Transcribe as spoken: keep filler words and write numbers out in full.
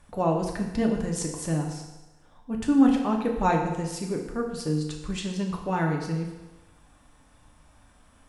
Guo was content with his success, or too much occupied with his secret purposes to push his inquiries any